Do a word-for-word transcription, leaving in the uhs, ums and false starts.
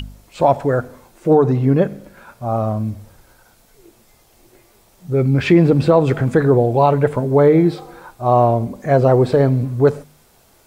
software for the unit. Um, the machines themselves are configurable a lot of different ways. Um, as I was saying, with